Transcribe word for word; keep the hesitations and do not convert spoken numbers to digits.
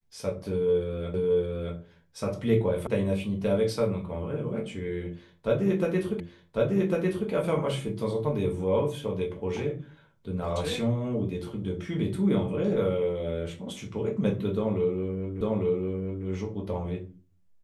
ça te, euh, ça te plaît, quoi. Enfin, t'as une affinité avec ça, donc en vrai, ouais, tu t'as des, t'as des trucs, t'as des, t'as des trucs à faire. Moi, je fais de temps en temps des voix off sur des projets de narration ou des trucs de pub et tout, et en vrai, euh, je pense que tu pourrais te mettre dedans le, le- dans le, le jour où t'as envie.